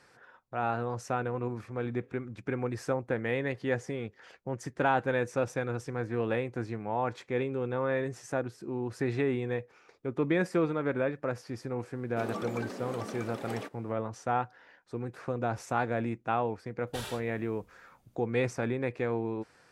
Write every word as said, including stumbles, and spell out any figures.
Pra lançar, né, um novo filme ali de, pre- de premonição também, né? Que assim, quando se trata, né, dessas cenas assim mais violentas de morte, querendo ou não, é necessário o C G I, né? Eu tô bem ansioso, na verdade, para assistir esse novo filme da, da Premonição, não sei exatamente quando vai lançar. Sou muito fã da saga ali e tal, sempre acompanhei ali o, o começo ali, né? Que é o